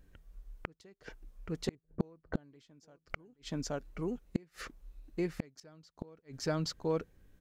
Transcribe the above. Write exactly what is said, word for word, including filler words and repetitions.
to check to check both conditions are true conditions are true if if exam score exam score